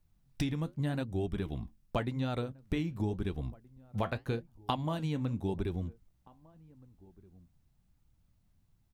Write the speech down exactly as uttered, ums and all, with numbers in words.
തിരുമജ്ഞാന ഗോപുരവും പടിഞ്ഞാറ് പേയ് ഗോപുരവും വടക്ക് അമ്മാനിയമ്മൻ ഗോപുരവും